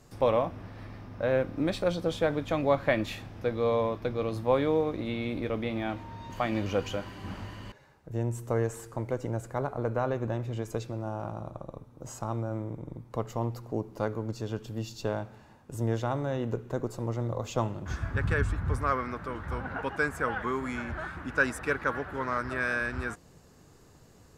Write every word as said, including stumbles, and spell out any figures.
sporo. Myślę, że też jakby ciągła chęć tego, tego rozwoju i, i robienia fajnych rzeczy. Więc to jest kompletnie inna skala, ale dalej wydaje mi się, że jesteśmy na samym początku tego, gdzie rzeczywiście zmierzamy i do tego, co możemy osiągnąć. Jak ja już ich poznałem, no to, to potencjał był i, i ta iskierka wokół, ona nie... nie...